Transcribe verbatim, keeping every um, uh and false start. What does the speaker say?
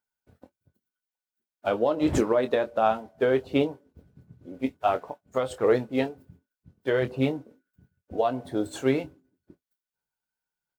I want you to write that down. thirteen, uh, First Corinthians thirteen, one to three.